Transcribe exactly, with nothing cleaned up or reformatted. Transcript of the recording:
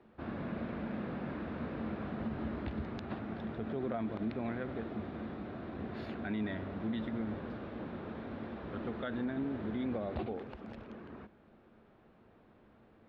저쪽으로 한번 이동을 해보겠습니다. 아니네, 물이 지금 저쪽까지는 물인 것 같고